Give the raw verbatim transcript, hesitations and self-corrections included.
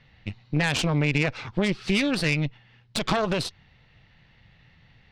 national media refusing to call this